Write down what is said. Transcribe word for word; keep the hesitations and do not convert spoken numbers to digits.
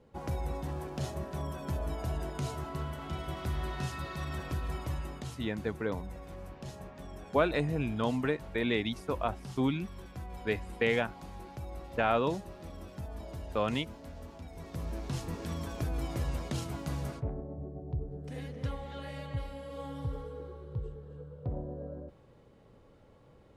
Siguiente pregunta. ¿Cuál es el nombre del erizo azul de Sega? Shadow, Sonic.